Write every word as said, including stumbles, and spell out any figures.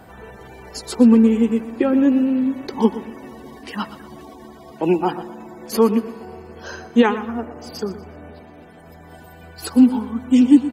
소문이 뼈는 도펴. 엄마 손은 야손. 소문이